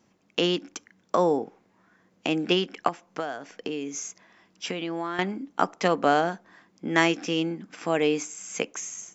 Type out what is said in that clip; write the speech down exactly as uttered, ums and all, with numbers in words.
eight O and date of birth is twenty one October nineteen forty six.